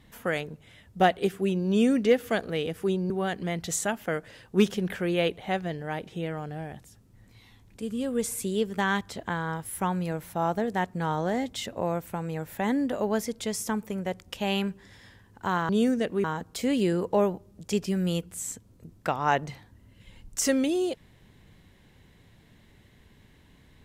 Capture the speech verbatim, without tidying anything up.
suffering. But if we knew differently, if we weren't meant to suffer, we can create heaven right here on earth. Did you receive that uh, from your father, that knowledge, or from your friend, or was it just something that came uh, knew that we uh, to you, or did you meet God? To me,